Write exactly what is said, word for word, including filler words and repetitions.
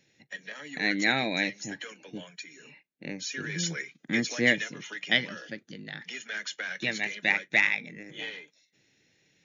And now you are taking things that don't belong to you. Seriously, it's like you never freaking learned. Give Max back his game right back. Yay.